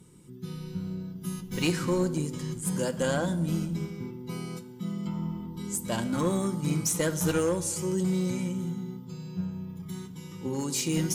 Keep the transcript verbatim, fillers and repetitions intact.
Приходит с годами, становимся взрослыми, учимся